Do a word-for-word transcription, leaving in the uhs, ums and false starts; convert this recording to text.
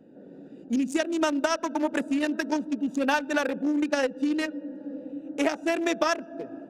Iniciar mi mandato como presidente constitucional de la República de Chile es hacerme parte